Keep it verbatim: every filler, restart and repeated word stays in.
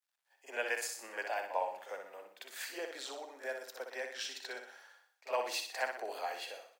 in der letzten mit einbauen können. Und vier Episoden wären jetzt bei der Geschichte, glaube ich, temporeicher.